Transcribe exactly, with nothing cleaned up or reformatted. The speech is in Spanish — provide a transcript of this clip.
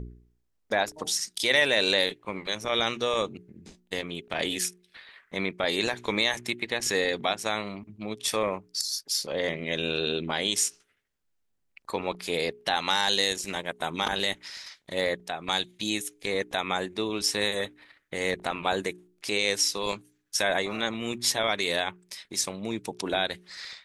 Veas, por si quiere, le, le comienzo hablando de mi país. En mi país las comidas típicas se basan mucho s- en el maíz, como que tamales, nagatamales, eh, tamal pisque, tamal dulce, eh, tamal de queso. O sea, hay una mucha variedad y son muy populares.